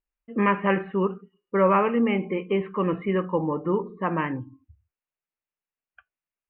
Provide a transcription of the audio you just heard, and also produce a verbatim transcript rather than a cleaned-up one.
Más al sur, probablemente es conocido como Du Samani.